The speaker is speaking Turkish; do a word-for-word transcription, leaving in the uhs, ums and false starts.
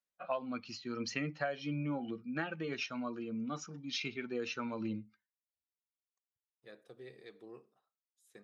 almak istiyorum. Senin tercihin ne olur? Nerede yaşamalıyım? Nasıl bir şehirde yaşamalıyım? Ya tabii e, bu senin